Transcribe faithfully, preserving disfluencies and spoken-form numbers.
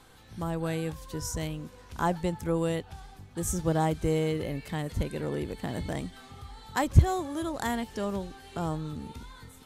my way of just saying, I've been through it, this is what I did, and kind of take it or leave it kind of thing. I tell little anecdotal um,